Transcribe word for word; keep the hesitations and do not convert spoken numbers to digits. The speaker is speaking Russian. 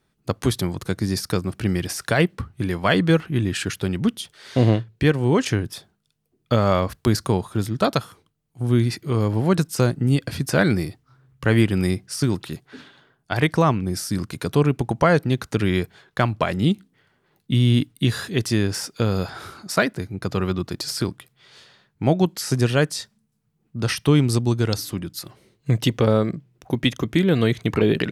допустим, вот как здесь сказано в примере Skype или Viber или еще что-нибудь, угу. в первую очередь э, в поисковых результатах вы, э, выводятся не официальные проверенные ссылки, а рекламные ссылки, которые покупают некоторые компании, и их эти э, сайты, которые ведут эти ссылки, могут содержать, да что им заблагорассудится. Типа купить купили, но их не проверили.